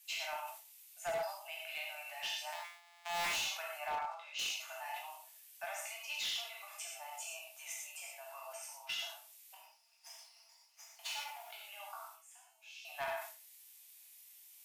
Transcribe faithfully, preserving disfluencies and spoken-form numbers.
Вчера запутной пеленой дождя, еще под неработающим фонарем, разглядеть что-либо в темноте действительно было сложно. Нечаянно привлек сам мужчина.